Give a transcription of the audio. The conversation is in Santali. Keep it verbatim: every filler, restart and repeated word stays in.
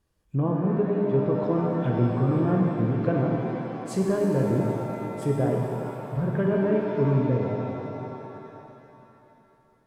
ᱱᱚᱣᱟ ᱢᱩᱫᱽᱨᱮ ᱡᱚᱛᱚᱠᱷᱚᱱ ᱟᱹᱰᱤ ᱜᱚᱱᱚᱝᱟᱱ ᱦᱩᱭᱩᱜ ᱠᱟᱱᱟ ᱥᱮᱫᱟᱭ ᱞᱟᱹᱰᱩ, ᱥᱮᱫᱟᱭ ᱵᱷᱟᱨᱠᱟᱰᱟ ᱞᱟᱹᱭ ᱩᱨᱩᱢ ᱞᱮᱫᱟ ᱾